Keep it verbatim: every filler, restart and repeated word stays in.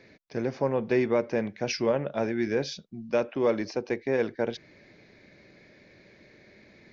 Telefono dei baten kasuan, adibidez, datu ahal litzateke elkarrizketa.